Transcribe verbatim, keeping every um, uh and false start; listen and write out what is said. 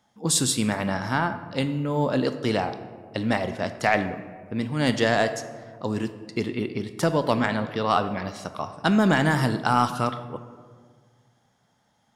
أسسي معناها أنه الاطلاع، المعرفة، التعلم، فمن هنا جاءت أو ارتبط معنى القراءة بمعنى الثقافة. أما معناها الآخر